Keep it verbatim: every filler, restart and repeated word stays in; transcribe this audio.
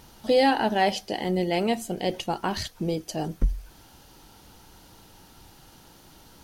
Die Moria erreichte eine Länge von etwa acht Metern.